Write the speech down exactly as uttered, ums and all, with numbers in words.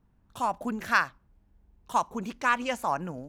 ขอบคุณค่ะขอบคุณที่กล้าที่จะสอนหนู